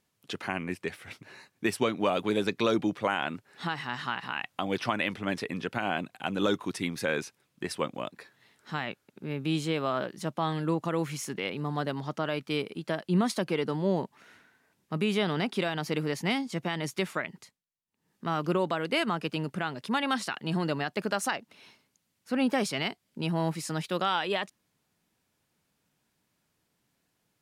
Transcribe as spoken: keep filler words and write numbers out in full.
Japan is different. This won't work. Where there's a global plan. Hi, hi, hi, hi. And we're trying to implement it in Japan, and the local team says, this won't work. はい。ビージェー はジャパンローカルオフィスで今までも働いていた、いましたけれども、まあ、ビージェー のね、嫌いなセリフですね。Japan is different. まあ、グローバルでマーケティングプランが決まりました。日本でもやってください。それに対してね、日本オフィスの人が、いや、